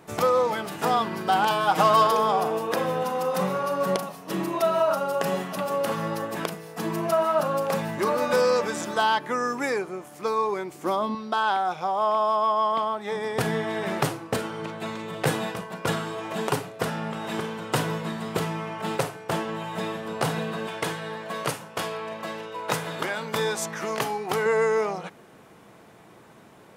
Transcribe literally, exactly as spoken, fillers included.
flowing from my heart. Your love is like a river flowing from my heart, yeah. When this cruel